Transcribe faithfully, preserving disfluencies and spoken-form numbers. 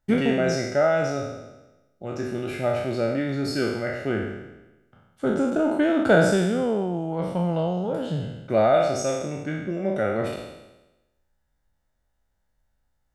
Fiquei mais em casa. Ontem fui no churrasco com os amigos e o seu, como é que foi? Foi tudo tranquilo, cara. Você viu a Fórmula um hoje? Claro, você sabe que eu não perco uma, cara. Eu gosto